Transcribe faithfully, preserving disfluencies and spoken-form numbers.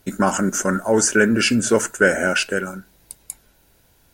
Die machen von ausländischen Softwareherstellern.